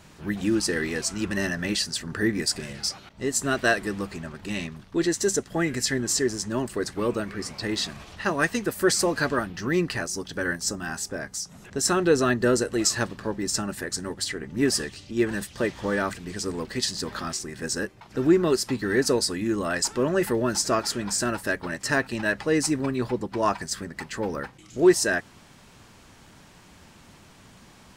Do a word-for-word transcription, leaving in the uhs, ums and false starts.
reuse areas and even animations from previous games. It's not that good looking of a game, which is disappointing considering the series is known for its well done presentation. Hell, I think the first Soul Calibur on Dreamcast looked better in some aspects. The sound design does at least have appropriate sound effects and orchestrated music, even if played quite often because of the locations you'll constantly visit. The Wiimote speaker is also utilized, but only for one stock swing sound effect when attacking that plays even when you hold the block and swing the controller. Voice act